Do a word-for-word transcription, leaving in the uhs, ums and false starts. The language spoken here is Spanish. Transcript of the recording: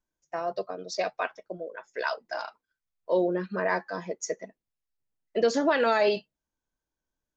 estaba tocándose aparte como una flauta o unas maracas, etcétera. Entonces, bueno, ahí